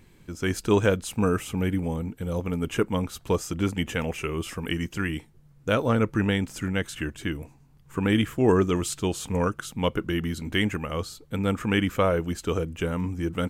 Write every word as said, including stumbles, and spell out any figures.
is they still had Smurfs from eighty-one and Alvin and the Chipmunks plus the Disney Channel shows from eighty-three. That lineup remained through next year, too. From eighty-four, there was still Snorks, Muppet Babies, and Danger Mouse, and then from eighty-five, we still had Jem, The Adventures